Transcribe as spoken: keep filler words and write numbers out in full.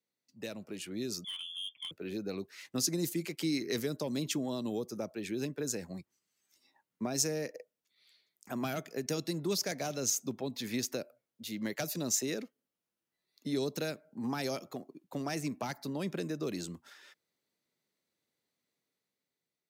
deram prejuízo, prejuízo de lucro. Não significa que eventualmente um ano ou outro dá prejuízo, a empresa é ruim. Mas é a maior... Então eu tenho duas cagadas do ponto de vista de mercado financeiro e outra maior, com, com mais impacto no empreendedorismo.